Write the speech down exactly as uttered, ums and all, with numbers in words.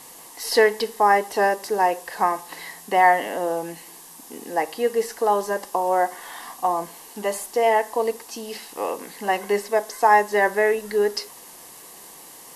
certified, like uh, they're um, like Yogis Closet or uh, Vestiaire Collective, um, like these websites. They are very good.